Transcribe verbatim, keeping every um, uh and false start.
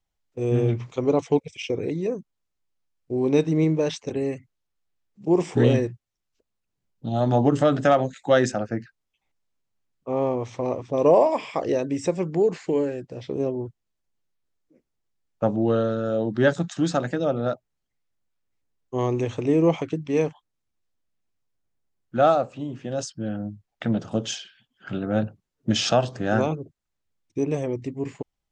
آه، مم. كان بيلعب في حوجة في الشرقية. ونادي مين بقى اشتراه؟ بور مين؟ فؤاد. آه، ما بقول فؤاد بتلعب هوكي كويس على فكرة. اه ف... فراح يعني بيسافر بور فؤاد عشان يلعب. طب و... وبياخد فلوس على كده ولا لا؟ اه اللي يخليه يروح اكيد بياخد. لا، في في ناس ب- ممكن ما تاخدش، خلي بالك، مش شرط يعني. لا، ايه اللي هيوديه بور فؤاد؟